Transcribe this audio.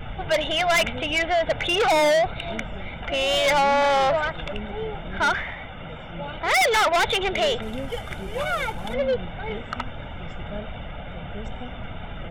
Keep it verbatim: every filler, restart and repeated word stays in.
But he likes to use it as a pee hole. Pee hole. Huh? I'm not watching him pee. Yeah, it's gonna be fun.